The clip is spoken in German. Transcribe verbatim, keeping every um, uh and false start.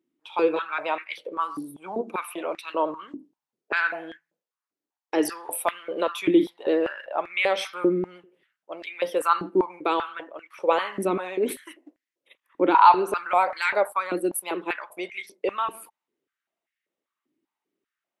toll waren, weil wir haben echt immer super viel unternommen. Ähm, also von natürlich äh, am Meer schwimmen und irgendwelche Sandburgen bauen und, und Quallen sammeln oder abends am Lagerfeuer sitzen. Wir haben halt auch wirklich immer